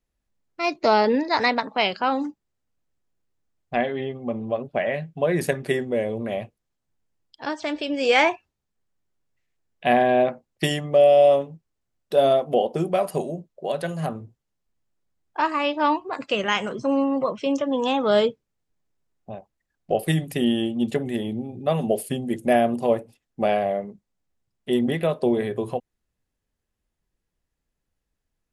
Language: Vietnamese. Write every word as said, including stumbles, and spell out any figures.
Hai Tuấn, dạo này bạn khỏe không? Hai Uyên mình vẫn khỏe, mới đi xem phim về luôn nè. Ơ, xem phim gì ấy? À, phim ờ, ờ, Bộ Tứ Báo Thủ của Trấn Thành. Ơ, hay không? Bạn kể lại nội dung bộ phim cho mình nghe với. À, bộ phim thì nhìn chung thì nó là một phim Việt Nam thôi, mà Yên biết đó, tôi thì tôi không